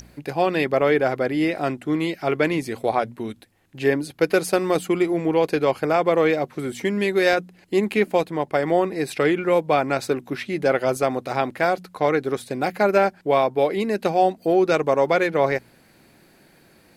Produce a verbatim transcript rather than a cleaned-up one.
امتحان برای رهبری آنتونی آلبانیزی خواهد بود. جیمز پترسن مسئول امورات داخله برای اپوزیسیون میگوید اینکه فاطمه پیمان اسرائیل را به نسل کشی در غزه متهم کرد کار درست نکرده و با این اتهام او در برابر راه